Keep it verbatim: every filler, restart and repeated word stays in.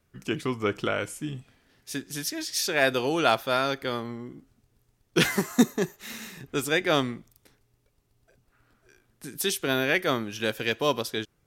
quelque chose de classique. C'est, c'est ce qui serait drôle à faire comme... Ce serait comme... Tu sais, je prendrais comme... Je le ferais pas parce que